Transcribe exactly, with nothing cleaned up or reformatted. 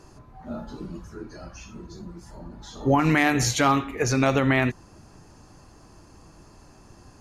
One man's junk is another man's.